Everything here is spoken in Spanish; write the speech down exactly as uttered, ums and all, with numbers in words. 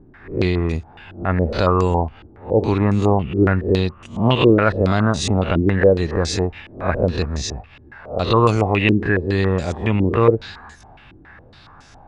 que han estado ocurriendo durante no toda la semana, sino también ya desde hace bastantes meses. A todos los oyentes de Acción Motor,